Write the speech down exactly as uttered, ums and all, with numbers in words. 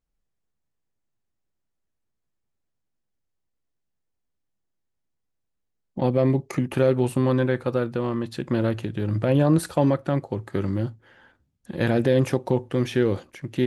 Ama ben bu kültürel bozulma nereye kadar devam edecek merak ediyorum. Ben yalnız kalmaktan korkuyorum ya. Herhalde en çok korktuğum şey o. Çünkü